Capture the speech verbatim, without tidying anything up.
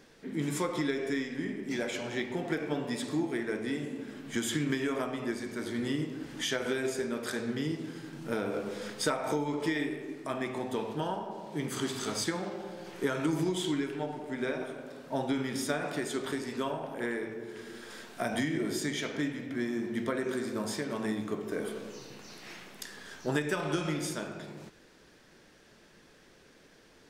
Une fois qu'il a été élu, il a changé complètement de discours et il a dit « Je suis le meilleur ami des États-Unis, Chavez est notre ennemi euh, ». Ça a provoqué un mécontentement, une frustration et un nouveau soulèvement populaire en deux mille cinq, et ce président est, a dû s'échapper du, du palais présidentiel en hélicoptère. On était en deux mille cinq.